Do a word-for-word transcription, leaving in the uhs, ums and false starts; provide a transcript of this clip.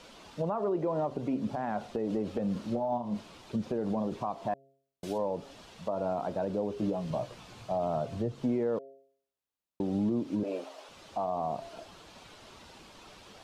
well, not really going off the beaten path. They, they've been long considered one of the top tag in the world, but uh, I got to go with the Young Bucks. Uh, this year, absolutely uh,